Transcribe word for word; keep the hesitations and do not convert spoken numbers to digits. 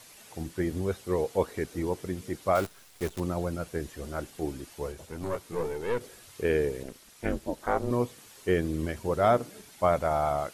cumplir nuestro objetivo principal, que es una buena atención al público. Este es nuestro deber, eh, enfocarnos en mejorar para